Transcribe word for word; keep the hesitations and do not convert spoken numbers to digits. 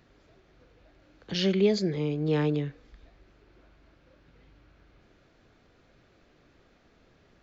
железная няня